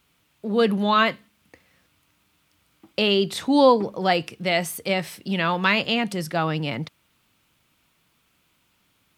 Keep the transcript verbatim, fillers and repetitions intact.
would want a tool like this if, you know, my aunt is going in.